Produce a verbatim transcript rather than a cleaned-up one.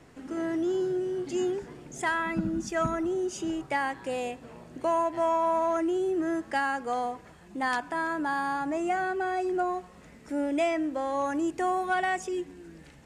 人参、山椒にしたけ、ごぼうにむかご、なた豆山芋、くねんぼうにとうがらし、